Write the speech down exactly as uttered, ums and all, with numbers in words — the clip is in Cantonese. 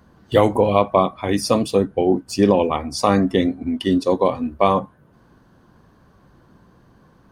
有個亞伯喺深水埗紫羅蘭山徑唔見左個銀包